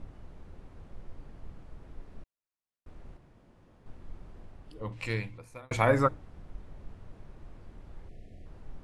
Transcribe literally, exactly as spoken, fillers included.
اوكي، بس انا مش عايزك